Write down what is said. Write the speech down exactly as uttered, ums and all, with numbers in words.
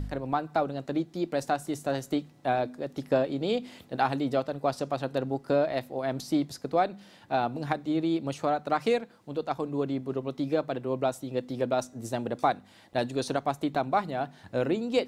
akan memantau dengan teliti prestasi statistik uh, ketika ini, dan ahli jawatankuasa pasaran terbuka F O M C Persekutuan uh, menghadiri mesyuarat terakhir untuk tahun dua ribu dua puluh tiga pada dua belas hingga tiga belas Disember depan. Dan juga sudah pasti tambahnya ringgit